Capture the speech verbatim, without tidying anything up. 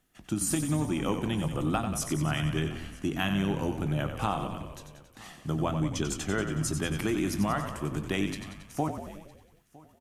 to signal the opening of the Landsgemeinde, the annual open-air parliament. The one we just heard, incidentally, is marked with the date fourteen.